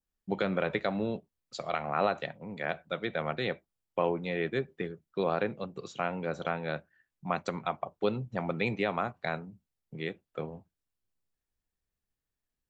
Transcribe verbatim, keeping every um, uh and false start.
Bukan berarti kamu seorang lalat ya, enggak. Tapi dalam arti ya baunya itu dikeluarin untuk serangga-serangga macam apapun, yang penting dia makan gitu.